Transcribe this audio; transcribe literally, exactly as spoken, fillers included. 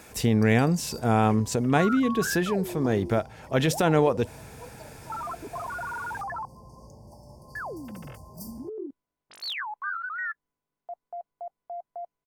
ten rounds. Um, so maybe a decision for me, but I just don't know what the...